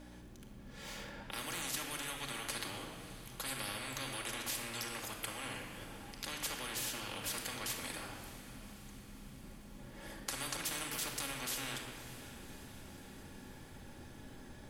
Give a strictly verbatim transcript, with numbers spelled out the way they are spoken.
아무리 잊어버리려고 노력해도 그의 마음과 머리를 짓누르는 고통을 떨쳐버릴 수 없었던 것입니다. 그만큼 저는 무섭다는 것을